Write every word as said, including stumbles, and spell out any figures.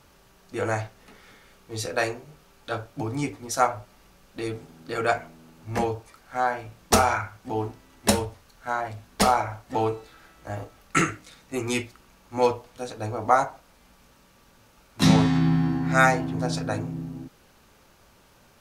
điều này. Mình sẽ đánh đập bốn nhịp như sau, đếm đều đặn. Một, hai, ba, bốn. Một, hai, ba, bốn. Đấy. Thì nhịp một ta sẽ đánh vào bát. Một, hai chúng ta sẽ đánh